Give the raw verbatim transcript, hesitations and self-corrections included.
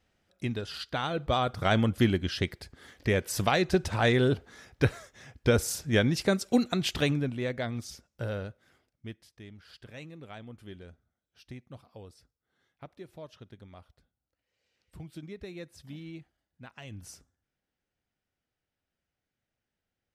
in das Stahlbad Raimund Wille geschickt. Der zweite Teil des ja nicht ganz unanstrengenden Lehrgangs äh, mit dem strengen Raimund Wille steht noch aus. Habt ihr Fortschritte gemacht? Funktioniert der jetzt wie eine Eins?